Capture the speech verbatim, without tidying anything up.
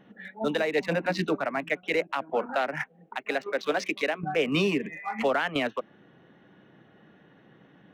donde la Dirección de Tránsito de Bucaramanga quiere aportar a que las personas que quieran venir foráneas,